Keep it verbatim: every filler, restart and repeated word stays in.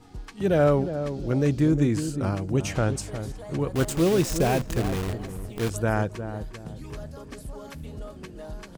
You know, when they do these uh, witch hunts, what's really sad to me is that